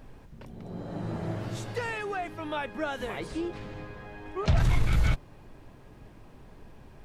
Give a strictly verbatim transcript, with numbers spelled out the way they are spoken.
Stay away from my brother! Mikey?